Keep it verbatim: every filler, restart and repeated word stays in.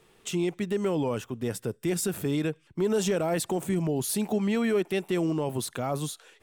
Boletim epidemiológico desta terça-feira, Minas Gerais confirmou cinco mil e oitenta e um novos casos